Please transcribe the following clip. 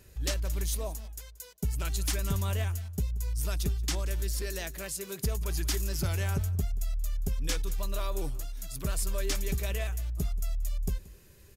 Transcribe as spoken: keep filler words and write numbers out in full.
Лето пришло, значит все на моря, значит море веселья, красивых тел, позитивный заряд. Мне тут по нраву, сбрасываем якоря.